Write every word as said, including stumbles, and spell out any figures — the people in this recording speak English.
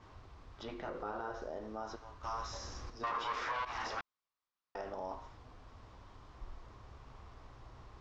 Jacob Ballas and Mazurkas Zulkifli has ran off.